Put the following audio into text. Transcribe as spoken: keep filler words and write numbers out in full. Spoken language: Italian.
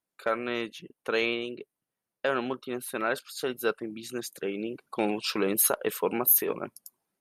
Carnegie Training è una multinazionale specializzata in business training, consulenza e formazione.